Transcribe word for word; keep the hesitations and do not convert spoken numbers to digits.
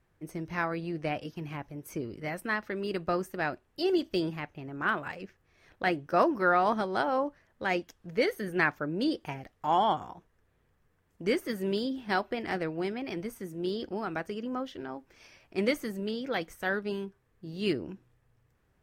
and to empower you that it can happen too. That's not for me to boast about anything happening in my life. Like, go girl, hello. Like, this is not for me at all. This is me helping other women, and this is me, oh, I'm about to get emotional. And this is me, like, serving you.